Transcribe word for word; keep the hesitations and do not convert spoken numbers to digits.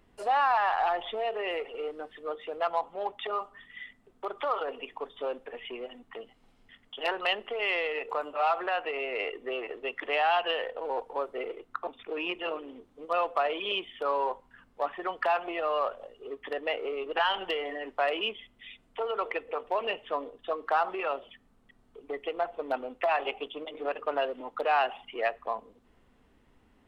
Ayer eh, nos emocionamos mucho por todo el discurso del presidente. Realmente cuando habla de, de, de crear o, o de construir un nuevo país o, o hacer un cambio eh, eh, grande en el país, todo lo que propone son, son cambios de temas fundamentales que tienen que ver con la democracia, con